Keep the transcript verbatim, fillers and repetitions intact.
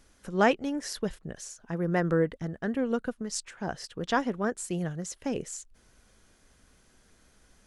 With lightning swiftness, I remembered an underlook of mistrust which I had once seen on his face.